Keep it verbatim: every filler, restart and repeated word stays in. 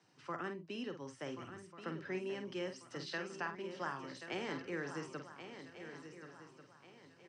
For unbeatable savings, from premium gifts to show-stopping flowers and irresistible and irresistible